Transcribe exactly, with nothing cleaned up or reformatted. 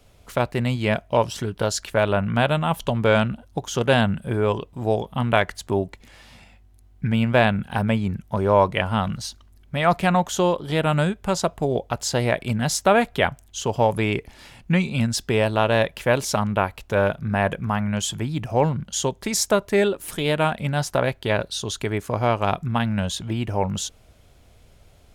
Kvart i nio avslutas kvällen med en aftonbön, också den ur vår andaktsbok Min vän är min och jag är hans. Men jag kan också redan nu passa på att säga i nästa vecka så har vi nyinspelade kvällsandakter med Magnus Widholm. Så tisdag till fredag i nästa vecka så ska vi få höra Magnus Widholms